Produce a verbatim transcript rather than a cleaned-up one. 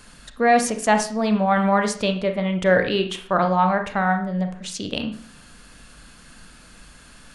grow successively more and more distinctive and endure each for a longer term than the preceding.